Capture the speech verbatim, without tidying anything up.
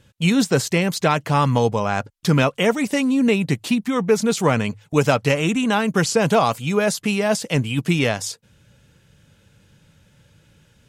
Use the Stamps dot com mobile app to mail everything you need to keep your business running with up to eighty-nine percent off U S P S and U P S.